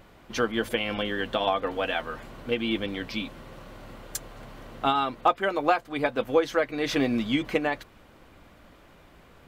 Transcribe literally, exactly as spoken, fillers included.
of your family or your dog or whatever, maybe even your Jeep. Um, up here on the left we have the voice recognition and the Uconnect.